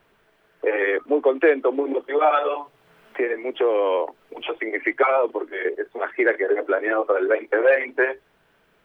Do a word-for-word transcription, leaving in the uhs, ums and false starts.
eh, muy contento, muy motivado. Tiene mucho mucho significado porque es una gira que había planeado para el veinte veinte